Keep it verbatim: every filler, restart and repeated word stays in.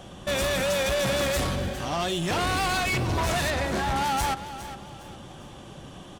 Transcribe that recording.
Ay, ay, morena.